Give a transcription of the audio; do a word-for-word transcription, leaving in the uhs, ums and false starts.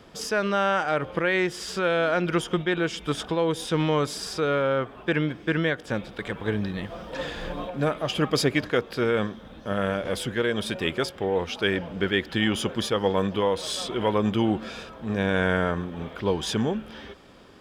Scena, ar praeis Andrius Kubilius šitus klausimus, pirmi, pirmi akcentai tokie pagrindiniai? Na, aš turiu pasakyti, kad esu gerai nusiteikęs po štai beveik trijų su pusę valandos, valandų e, klausimų.